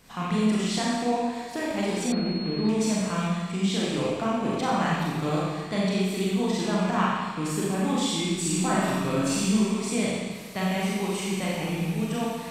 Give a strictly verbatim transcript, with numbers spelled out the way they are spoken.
旁边就是山坡，虽然台九线铁路路线旁均设有钢轨栅栏阻隔，但这次因落石量大，有四块落石击坏阻隔侵入路线。但该是过去在台铁评估中